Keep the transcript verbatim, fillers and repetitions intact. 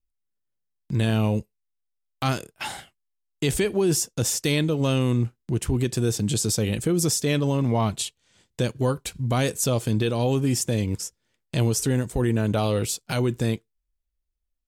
Now, I, if it was a standalone, which we'll get to this in just a second, if it was a standalone watch that worked by itself and did all of these things and was three hundred forty-nine dollars, I would think,